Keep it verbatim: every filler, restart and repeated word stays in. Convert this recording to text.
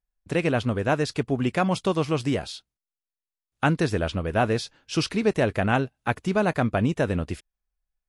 Entregue las novedades que publicamos todos los días. Antes de las novedades, suscríbete al canal, activa la campanita de notificaciones.